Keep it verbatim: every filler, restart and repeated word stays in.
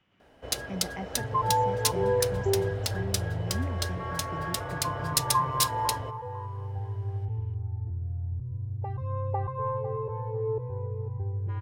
and the effort to process them comes at a time when many of them are believed to be in decline.